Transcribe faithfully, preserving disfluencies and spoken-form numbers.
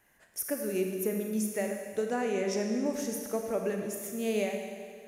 wskazuje wiceminister. Dodaje, że mimo wszystko problem istnieje.